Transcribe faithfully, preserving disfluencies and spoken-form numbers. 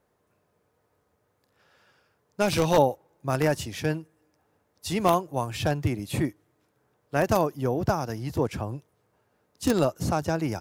那时候，玛利亚起身，急忙往山地里去，来到犹大的一座城，进了撒加利亚